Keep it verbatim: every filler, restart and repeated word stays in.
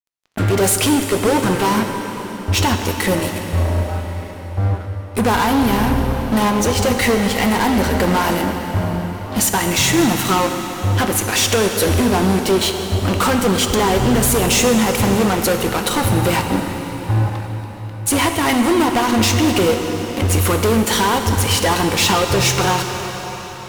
Und wie das Kind geboren war, starb der König. Über ein Jahr nahm sich der König eine andere Gemahlin. Es war eine schöne Frau, aber sie war stolz und übermütig und konnte nicht leiden, dass sie an Schönheit von jemand sollte übertroffen werden. Sie hatte einen wunderbaren Spiegel. Wenn sie vor den trat und sich darin beschaute, sprach: